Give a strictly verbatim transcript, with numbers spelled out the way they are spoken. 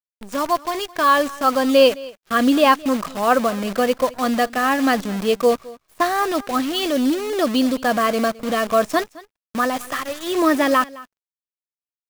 जब पनि कार्ल सगनले हामीले आफ्नो घर भन्ने गरेको अन्धकारमा झुन्डिएको सानो पहेँलो निलो बिन्दुका बारेमा कुरा गर्छन्, मलाई साह्रै मजा लाग्छ।